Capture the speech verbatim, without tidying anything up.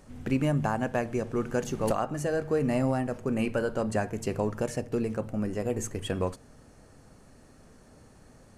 Premium banner pack भी upload कर चुका हूँ। तो आप में से अगर कोई नए हो एंड आपको नहीं पता तो आप जाके चेकआउट कर सकते हो, लिंक आपको मिल जाएगा डिस्क्रिप्शन बॉक्स।